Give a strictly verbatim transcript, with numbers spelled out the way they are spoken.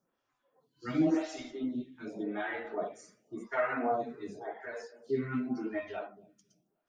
Ramon Sikhi has been married twice. His current wife is actress Kiran Juneja.